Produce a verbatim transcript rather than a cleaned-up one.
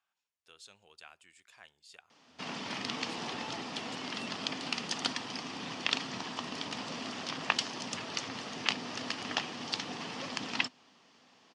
的生活家具去看一下。